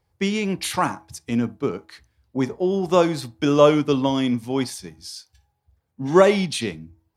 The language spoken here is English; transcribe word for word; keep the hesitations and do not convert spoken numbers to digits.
being trapped in a book with all those below-the-line voices, raging